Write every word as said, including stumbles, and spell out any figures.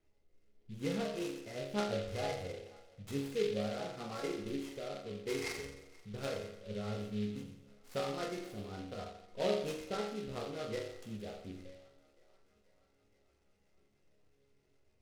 यह एक ऐसा अध्याय है जिसके द्वारा हमारे देश का उद्देश्य धर्म, राजनीति, सामाजिक समानता और एकता की भावना व्यक्त की जाती है।